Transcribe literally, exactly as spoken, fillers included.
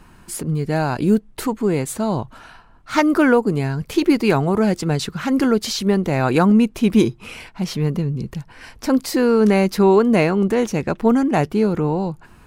습니다. 유튜브에서 한글로 그냥 티비도 영어로 하지 마시고 한글로 치시면 돼요. 영미티비 하시면 됩니다. 청춘의 좋은 내용들 제가 보는 라디오로